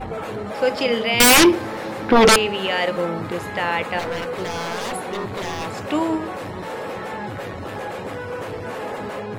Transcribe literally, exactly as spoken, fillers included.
So children, today we are going to start our class in class two.